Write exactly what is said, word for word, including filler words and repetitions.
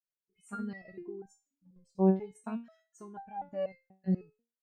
pisane reguły społeczeństwa są naprawdę